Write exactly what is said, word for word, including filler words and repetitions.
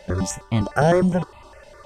And I'm the